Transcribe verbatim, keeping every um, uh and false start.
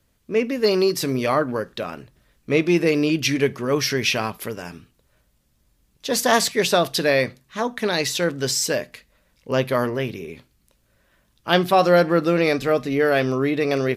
Maybe they need some yard work done. Maybe they need you to grocery shop for them. Just ask yourself today, how can I serve the sick like Our Lady? I'm Father Edward Looney, and throughout the year I'm reading and